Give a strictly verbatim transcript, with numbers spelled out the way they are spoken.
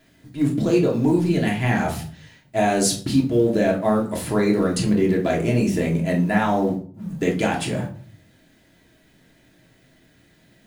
You've played a movie and a half as people that aren't afraid or intimidated by anything, and now they've got you.